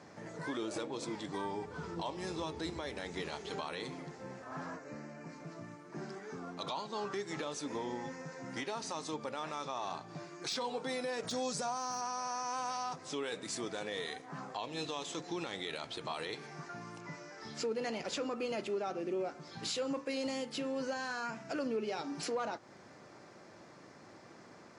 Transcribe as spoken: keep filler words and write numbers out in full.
ခုလိုဇက်ဖို့စုကြီးကိုအောင်မြင်စွာသိမ်းပိုက်နိုင်ခဲ့တာဖြစ်ပါတယ်အကောင်းဆုံးတေးဂီတစုကိုဂီတစာဆိုဘနာနာကအရှောင်မပေးနဲ့ကြိုးစားဆိုတဲ့ဒီဆိုတဲ့နဲ့အောင်မြင်စွာဆွတ်ကူးနိုင်ခဲ့တာဖြစ်ပါတယ်ဆိုတဲ့နဲ့အရှုံးမပေးနဲ့ကြိုးစားတယ်သူတို့ကအရှုံးမပေးနဲ့ကြိုးစားအဲ့လိုမျိုးလေးရဆိုရတာ